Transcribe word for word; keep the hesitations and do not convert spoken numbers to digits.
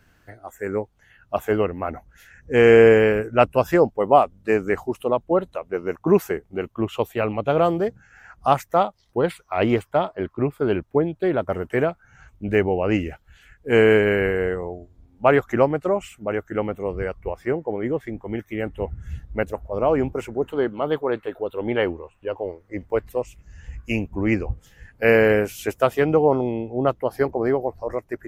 Acedo, Acedo Hermano. Eh, la actuación pues va desde justo la puerta, desde el cruce del Club Social Matagrande, hasta, pues ahí está el cruce del puente y la carretera de Bobadilla. Eh, varios kilómetros, varios kilómetros de actuación, como digo, cinco mil quinientos metros cuadrados y un presupuesto de más de cuarenta y cuatro mil euros, ya con impuestos incluidos. Eh, se está haciendo con una actuación, como digo, con fuegos artificiales